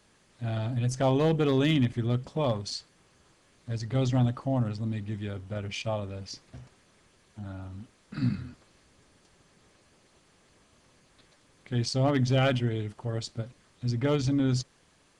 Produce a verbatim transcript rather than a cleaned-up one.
Uh, and it's got a little bit of lean if you look close. As it goes around the corners, let me give you a better shot of this. Um, okay, so I've exaggerated, of course, but as it goes into this